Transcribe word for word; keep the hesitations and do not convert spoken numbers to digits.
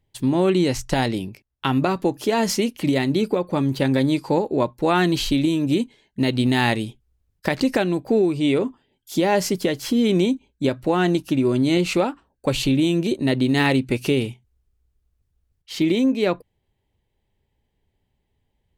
small ya sterling, ambapo kiasi kiliandikwa kwa mchanganyiko wa pwani, shilingi na dinari. Katika nukuu hiyo, kiasi cha chini ya pwani kilionyeshwa kwa shilingi na dinari pekee. Shilingi ya